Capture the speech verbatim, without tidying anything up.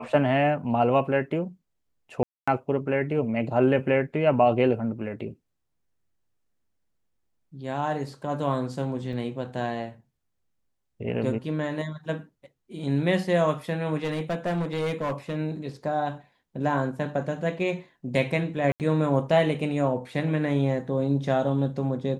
Option है Malwa plateau, छोटा Nagpur plateau, Meghalaya plateau या बाघेलखंड प्लेट्यू। यार इसका तो आंसर मुझे नहीं पता है, फिर भी क्योंकि मैंने मतलब इनमें से ऑप्शन में मुझे नहीं पता। मुझे एक ऑप्शन इसका मतलब आंसर पता था कि डेक्कन प्लेट्यू में होता है, लेकिन ये ऑप्शन में नहीं है, तो इन चारों में तो मुझे